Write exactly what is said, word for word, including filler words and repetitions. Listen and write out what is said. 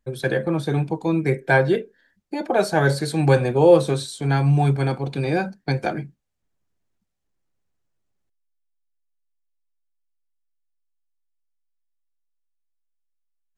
Me gustaría conocer un poco en detalle eh, para saber si es un buen negocio, si es una muy buena oportunidad. Cuéntame.